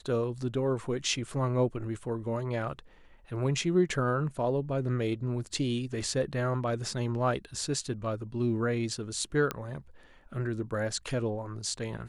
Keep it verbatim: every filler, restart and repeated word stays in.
stove, the door of which she flung open before going out, and when she returned, followed by the maiden with tea, they sat down by the same light, assisted by the blue rays of a spirit lamp under the brass kettle on the stand.